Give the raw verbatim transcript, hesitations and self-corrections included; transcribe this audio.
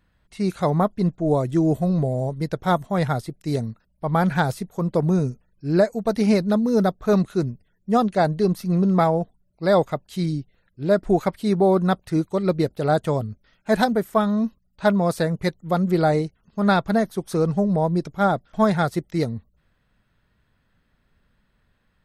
ที่เข้ามาปิ่นปัวอยู่โรงหมอมิตรภาพหนึ่งร้อยห้าสิบเตียงประมาณห้าสิบคนต่อมือและอุบัติเหตุน้ำมือนับเพิ่มขึ้นย้อนการดื่มสิ่งมึนเมาแล้วขับขี่และผู้ขับขี่บ่นับถือกฎระเบียบจราจรให้ท่านไปฟังท่านหมอแสงเพชรวันวิไลหัวหน้าแผนกฉุกเฉินโรงหมอมิตรภาพหนึ่งร้อยห้าสิบเตียง